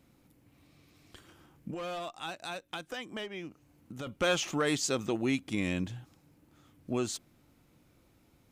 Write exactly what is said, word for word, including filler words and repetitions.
Well, I, I, I think maybe the best race of the weekend was